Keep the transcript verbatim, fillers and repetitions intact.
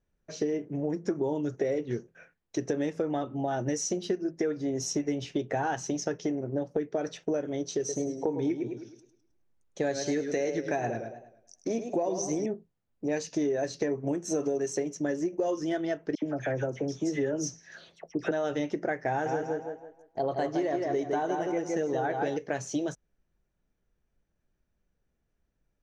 Achei muito bom no tédio, que também foi uma, uma nesse sentido teu de se identificar, assim, só que não foi particularmente assim comigo, que eu achei o tédio, cara, igualzinho, e acho que acho que é muitos adolescentes, mas igualzinho a minha prima, cara, ela tem quinze anos, e quando ela vem aqui pra casa, ela tá direto, deitada naquele celular, com ele pra cima,